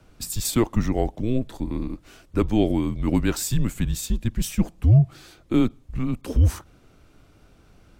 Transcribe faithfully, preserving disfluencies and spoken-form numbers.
investisseurs que je rencontre, euh, d'abord euh, me remercient, me félicitent, et puis surtout euh, trouvent